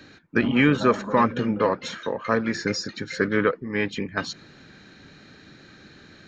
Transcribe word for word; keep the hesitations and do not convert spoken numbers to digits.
The use of quantum dots for highly sensitive cellular imaging has